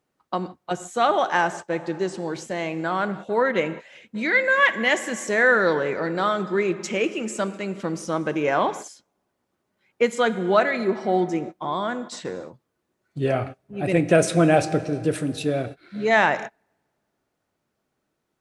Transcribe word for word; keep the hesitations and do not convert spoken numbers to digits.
um, a subtle aspect of this when we're saying non-hoarding, you're not necessarily, or non-greed, taking something from somebody else. It's like, what are you holding on to? Yeah, Even, I think that's one aspect of the difference. Yeah. Yeah.